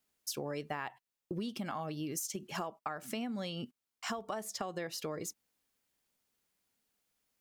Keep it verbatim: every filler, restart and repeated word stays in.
story that we can all use to help our family help us tell their stories.